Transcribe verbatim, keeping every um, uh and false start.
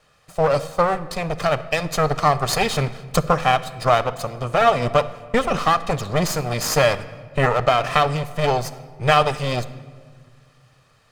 for a third team to kind of enter the conversation to perhaps drive up some of the value. But here's what Hopkins recently said here about how he feels now that he is